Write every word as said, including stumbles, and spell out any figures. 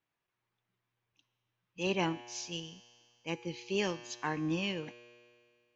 They don't see that the fields are new.